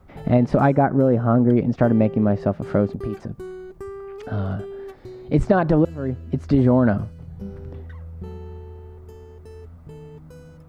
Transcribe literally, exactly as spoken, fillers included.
And so I got really hungry and started making myself a frozen pizza. Uh, it's not delivery, it's DiGiorno.